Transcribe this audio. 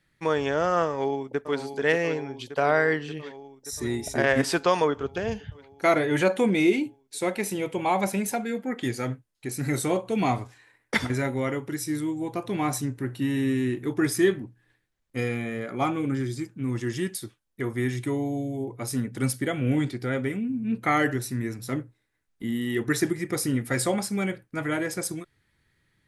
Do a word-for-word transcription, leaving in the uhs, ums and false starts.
manhã ou depois do treino, de tarde. Sei, sei. É, E, você toma whey protein? cara, eu já tomei, só que assim, eu tomava sem saber o porquê, sabe? Porque assim, eu só tomava. Mas agora eu preciso voltar a tomar, assim, porque eu percebo, é, lá no, no jiu-jitsu, no jiu-jitsu, eu vejo que eu, assim, transpira muito, então é bem um, um cardio assim mesmo, sabe? E eu percebo que, tipo assim, faz só uma semana, na verdade, essa é a segunda.